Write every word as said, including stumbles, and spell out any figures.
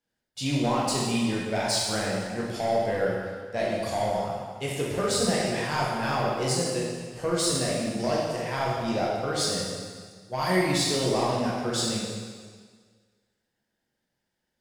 Do you want to be your best friend, your pallbearer that you call on? If the person that you have now isn't the person that you'd like to have be that person, why are you still allowing that person